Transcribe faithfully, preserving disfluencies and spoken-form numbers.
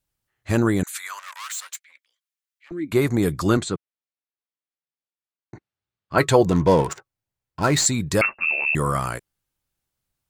Henry and Fiona are such people. Henry gave me a glimpse of... I told them both. I see death in your eyes.